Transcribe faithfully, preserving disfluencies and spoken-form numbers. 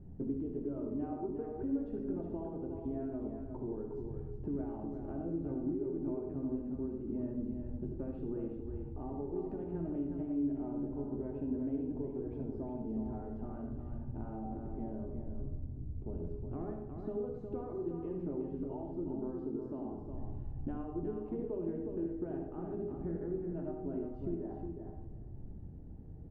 It'll be good to go. Now, we're pretty much just going to follow the piano chords throughout. I know there's a real guitar that comes in towards the end, especially. Uh, but we're just going to kind of maintain uh, the chord progression, the main chord progression of the song the entire time uh, that the piano plays. Alright, so let's start with an intro, which is also the verse of the song. Now, with this capo here at the fifth fret, I'm going to compare everything that I play to that.